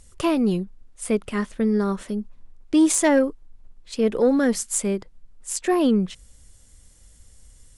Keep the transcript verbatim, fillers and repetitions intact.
"Can you," said Catherine, laughing, "be so," she had almost said, "strange?"